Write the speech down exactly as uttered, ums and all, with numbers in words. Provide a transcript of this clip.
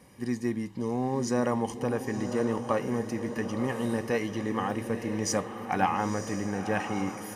إدريس ديبيت نو زار مختلف اللجان القائمة بتجميع النتائج لمعرفة النسب العامة للنجاح